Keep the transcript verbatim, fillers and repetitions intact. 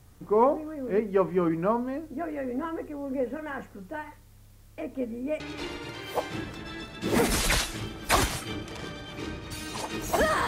Oui, oui, oui. E gli ovvio il nome? Io ho il nome che vuol suonare a ascoltare e che di...